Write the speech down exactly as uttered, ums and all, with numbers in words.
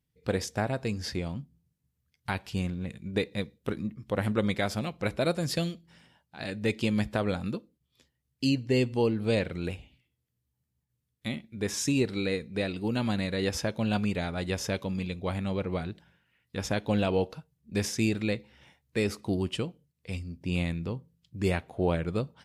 prestar atención a quien, de, eh, por ejemplo en mi caso, ¿no? Prestar atención eh, de quien me está hablando y devolverle, ¿eh? decirle de alguna manera, ya sea con la mirada, ya sea con mi lenguaje no verbal, ya sea con la boca, decirle, te escucho, entiendo, de acuerdo,